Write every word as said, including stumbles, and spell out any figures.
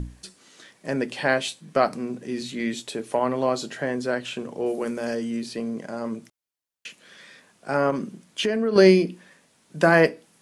and the cash button is used to finalize a transaction or when they're using um, um, generally they